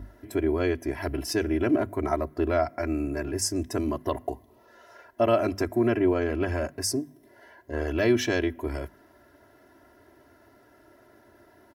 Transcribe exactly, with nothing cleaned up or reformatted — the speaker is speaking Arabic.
في رواية حبل سري لم أكن على اطلاع أن الاسم تم طرقه. أرى أن تكون الرواية لها اسم لا يشاركها